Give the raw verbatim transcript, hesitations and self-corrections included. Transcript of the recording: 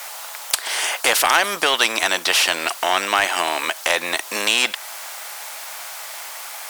If I'm building an addition on my home and need